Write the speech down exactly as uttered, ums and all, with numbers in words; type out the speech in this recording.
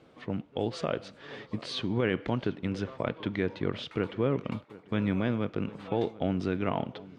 from all sides. It's very important in the fight to get your spread weapon when your main weapon fall on the ground.